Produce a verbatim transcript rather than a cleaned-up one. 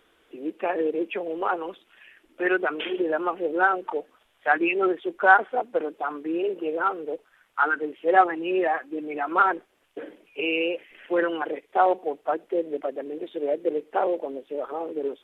activista de derechos humanos, pero también de Damas de Blanco, saliendo de su casa, pero también llegando a la tercera avenida de Miramar, eh, fueron arrestados por parte del Departamento de Seguridad del Estado cuando se bajaban de los